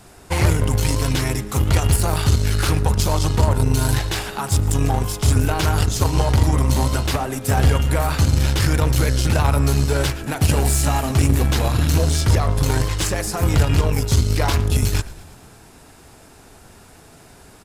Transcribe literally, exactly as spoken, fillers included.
하늘도 비가 내릴 것 같아. 흠뻑 젖어버린 난 아직도 멈추질 않아. 저 먹구름보다 빨리 달려가. 그럼 될 줄 알았는데 나 겨우 사람인가 봐. 몹시 아프네 세상이란 놈이 지감기.